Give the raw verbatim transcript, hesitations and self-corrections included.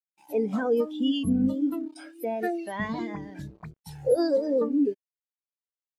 and how you keep me satisfied. Ooh.